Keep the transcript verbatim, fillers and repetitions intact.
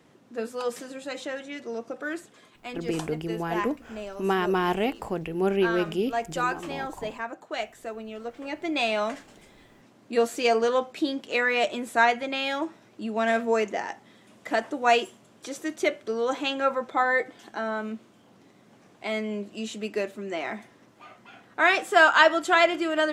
those little scissors I showed you, the little clippers, and just snip those back nails. Ma mare kod moriwe gi. Um, like dog's nails, they have a quick. So when you're looking at the nail, you'll see a little pink area inside the nail. You want to avoid that. Cut the white, just the tip, the little hangover part, um, and you should be good from there. Alright, so I will try to do another